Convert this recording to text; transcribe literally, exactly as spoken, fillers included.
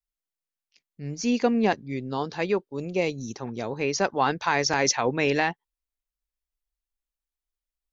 唔知今日元朗體育館嘅兒童遊戲室玩派晒籌未呢